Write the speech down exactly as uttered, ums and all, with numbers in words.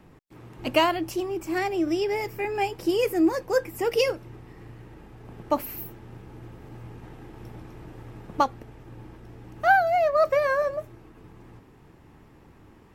I got a teeny tiny leave it for my keys, and look, look, it's so cute. Buff. Bop. Oh, I love him.